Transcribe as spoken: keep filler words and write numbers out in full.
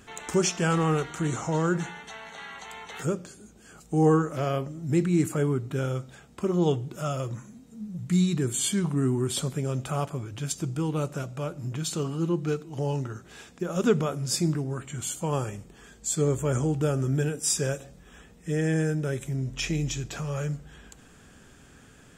push down on it pretty hard. Oops. Or uh, maybe if I would uh, put a little uh, bead of Sugru or something on top of it, just to build out that button just a little bit longer. The other buttons seem to work just fine. So if I hold down the minute set, and I can change the time.